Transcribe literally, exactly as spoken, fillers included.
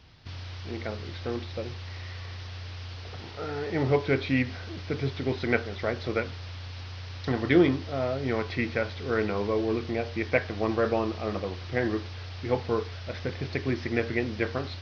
any kind of experimental study. Uh, and we hope to achieve statistical significance, right? So that if we're doing uh, you know, a t-test or a ANOVA, we're looking at the effect of one variable on, on another. We're comparing groups. We hope for a statistically significant difference